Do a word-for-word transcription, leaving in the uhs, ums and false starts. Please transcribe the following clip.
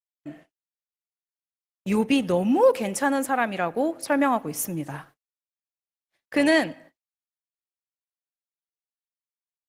욥이 너무 괜찮은 사람이라고 설명하고 있습니다. 그는